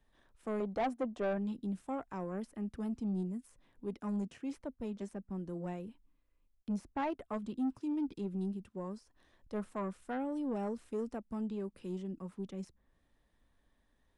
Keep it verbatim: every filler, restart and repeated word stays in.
for it does the journey in four hours and twenty minutes with only three stoppages upon the way. In spite of the inclement evening it was, therefore, fairly well filled upon the occasion of which I spoke.